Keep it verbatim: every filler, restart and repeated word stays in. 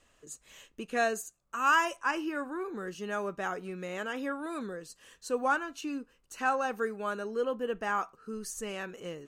because I I hear rumors, you know, about you, man. I hear rumors. So why don't you tell everyone a little bit about who Sam is?